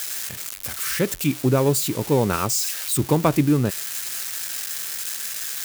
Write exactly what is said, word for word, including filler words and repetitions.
tak všetky udalosti okolo nás sú kompatibilné